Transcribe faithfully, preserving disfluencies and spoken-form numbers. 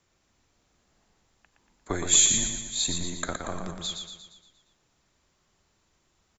поищи семейка адамс